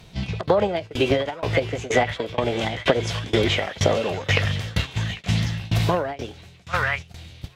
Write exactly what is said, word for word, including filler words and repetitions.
A boning knife would be good. I don't think this is actually a boning knife, but it's really sharp, so it'll work. Alrighty. Alright.